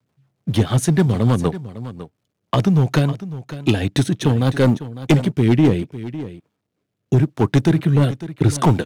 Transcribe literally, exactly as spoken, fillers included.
ഗ്യാസിന്റെ മണം വന്നു മണം വന്നു അത് നോക്കാൻ അത് നോക്കാൻ ലൈറ്റ് സ്വിച്ച് ഓണാക്കാൻ എനിക്ക് പേടിയായി പേടിയായി ഒരു പൊട്ടിത്തെറിക്കുള്ള റിസ്ക് ഉണ്ട്.